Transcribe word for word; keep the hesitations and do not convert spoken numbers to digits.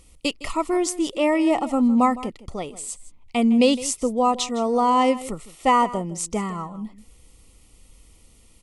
It covers the area of a marketplace and makes the watcher alive for fathoms down.